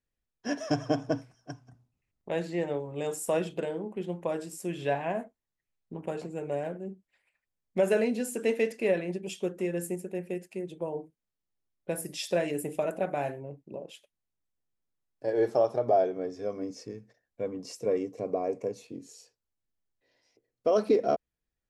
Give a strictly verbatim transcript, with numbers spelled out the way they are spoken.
Imagina, lençóis brancos, não pode sujar, não pode fazer nada. Mas além disso, você tem feito o quê? Além de ir pro escoteiro, assim, você tem feito o quê de bom? Pra se distrair, assim, fora trabalho, né? Lógico. É, eu ia falar trabalho, mas realmente para me distrair, trabalho tá difícil. Fala que